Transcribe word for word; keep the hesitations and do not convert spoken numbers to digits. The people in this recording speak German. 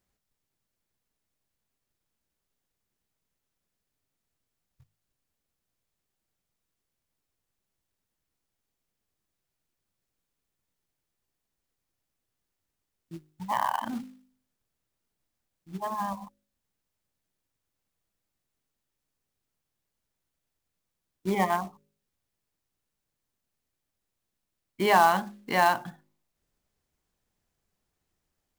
Ja, ja, ja, ja, ja.